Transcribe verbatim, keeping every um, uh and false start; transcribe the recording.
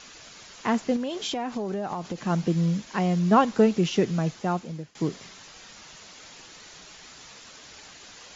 As the main shareholder of the company, I am not going to shoot myself in the foot.